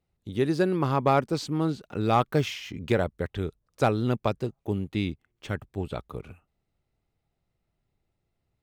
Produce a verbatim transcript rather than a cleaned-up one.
ییٚلہِ زن مہابھارتس منٛز لاکشش گِرٛہ پیٚٹھٕ ژلنہٕ پتہٕ کُنتی چھٹھ پوٗزا کٔر۔